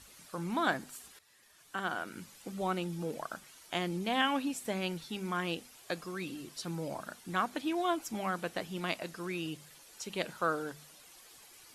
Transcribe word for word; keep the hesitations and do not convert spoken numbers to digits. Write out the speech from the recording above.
for months, um, wanting more. And now he's saying he might agree to more. Not that he wants more, but that he might agree to get her